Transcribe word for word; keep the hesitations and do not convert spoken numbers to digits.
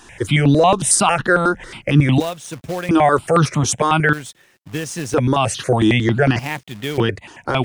If you love soccer and you love supporting our first responders, this is a must for you. You're going to have to do it. Uh,